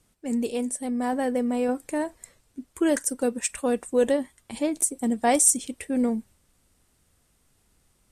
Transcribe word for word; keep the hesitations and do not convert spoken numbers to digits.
Wenn die Ensaimada de Mallorca mit Puderzucker bestreut wurde, erhält sie eine weißliche Tönung.